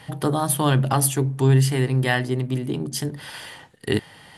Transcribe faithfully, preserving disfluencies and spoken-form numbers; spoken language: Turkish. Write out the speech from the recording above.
noktadan sonra az çok böyle şeylerin geleceğini bildiğim için